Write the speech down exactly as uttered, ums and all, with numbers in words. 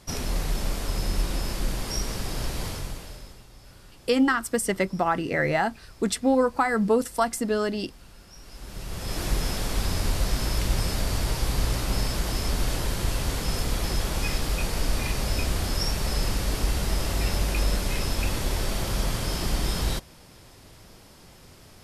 in that specific body area, which will require both flexibility